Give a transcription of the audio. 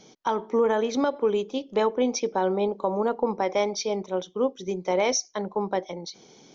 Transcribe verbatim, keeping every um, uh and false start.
El pluralisme polític veu principalment com una competència entre els grups d'interès en competència.